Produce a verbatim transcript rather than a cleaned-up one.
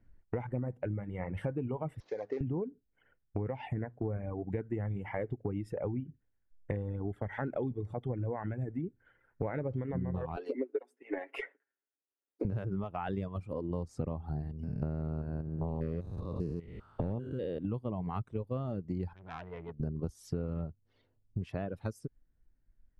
راح جامعة ألمانيا، يعني خد اللغة في السنتين دول وراح هناك و- وبجد يعني حياته كويسة قوي. آه، وفرحان قوي بالخطوة اللي هو عملها دي، وأنا بتمنى إن أنا دماغ أروح عالية. أكمل دراستي هناك. دماغ عالية ما شاء الله الصراحة يعني. آه، آه، اللغة لو معاك لغة دي حاجة عالية جدا، بس آه، مش عارف، حاسس